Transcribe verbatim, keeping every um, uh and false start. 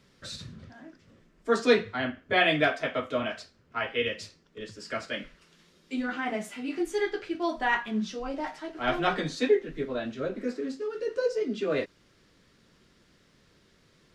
Okay. Firstly, I am banning that type of donut. I hate it. It is disgusting. Your Highness, have you considered the people that enjoy that type of donut? I have not considered the people that enjoy it because there is no one that does enjoy it.